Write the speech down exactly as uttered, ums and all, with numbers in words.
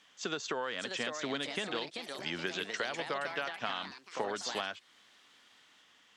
to the story and a chance to win a Kindle if you visit travel guard dot com forward slash